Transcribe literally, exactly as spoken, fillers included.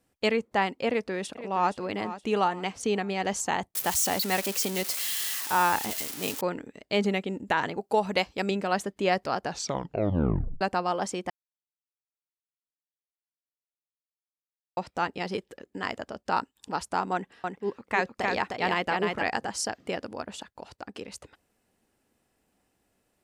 erittäin erityislaatuinen tilanne siinä mielessä, että tässä esimerkiksi nyt ää, niin kuin ensinnäkin tämä niin kuin kohde ja minkälaista tietoa tässä on. Tällä tavalla siitä kohtaan ja sitten näitä tota, Vastaamon on käyttäjiä, käyttäjiä ja näitä ja uhreja näitä tässä tietovuodossa kohtaan kiristämään.